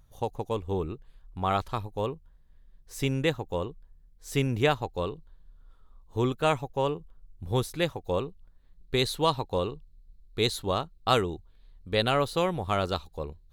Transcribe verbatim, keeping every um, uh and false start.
শাসকসকল হ'ল মাৰাঠাসকল, শ্বিণ্ডেসকল, সিন্ধিয়াসকল, হোলকাৰসকল, ভোঁসলেসকল, পেশ্বৱাসকল (পেশ্বৱা) আৰু বেনাৰসৰ মহাৰাজাসকল।